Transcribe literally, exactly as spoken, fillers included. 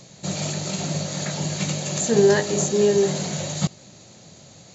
цена измены